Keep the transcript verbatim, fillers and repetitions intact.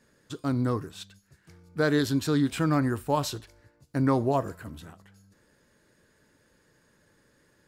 unnoticed. That is, until you turn on your faucet and no water comes out.